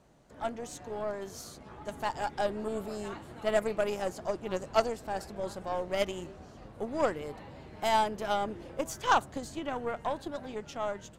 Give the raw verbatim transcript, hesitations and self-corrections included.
Underscores the fa a movie that everybody has, you know, the other festivals have already awarded. And um, it's tough because, you know, we're ultimately you're charged